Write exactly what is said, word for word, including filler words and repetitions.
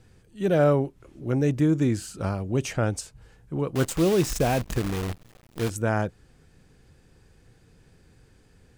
You know, when they do these uh, witch hunts, w- what's really sad to me is that